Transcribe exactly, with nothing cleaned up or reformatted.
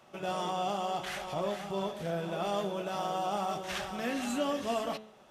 حبك لولا من الزغر